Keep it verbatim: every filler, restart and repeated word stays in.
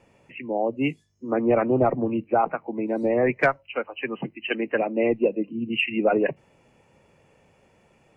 modi, in maniera non armonizzata come in America, cioè facendo semplicemente la media degli indici di variazione.